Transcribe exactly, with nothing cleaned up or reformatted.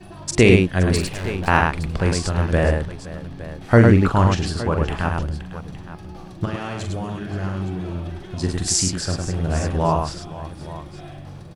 State I was carried back and placed on a bed, hardly conscious of what had happened. My eyes wandered round the room as if to seek something that I had lost.